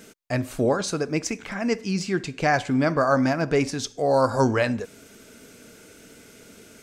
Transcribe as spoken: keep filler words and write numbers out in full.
and four, so that makes it kind of easier to cast. Remember, our mana bases are horrendous.